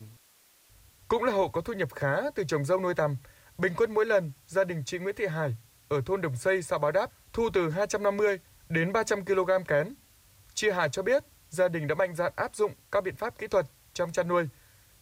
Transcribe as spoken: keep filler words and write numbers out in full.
Cũng là hộ có thu nhập khá từ trồng dâu nuôi tằm. Bình quân mỗi lần, gia đình chị Nguyễn Thị Hải ở thôn Đồng Xây, xã Báo Đáp thu từ hai trăm năm mươi đến ba trăm ki lô gam kén. Chị Hải cho biết gia đình đã mạnh dạn áp dụng các biện pháp kỹ thuật trong chăn nuôi.